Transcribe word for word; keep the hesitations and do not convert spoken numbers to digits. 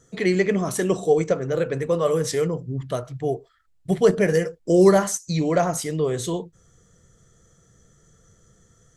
increíble que nos hacen los hobbies también de repente cuando algo en serio nos gusta, tipo, vos podés perder horas y horas haciendo eso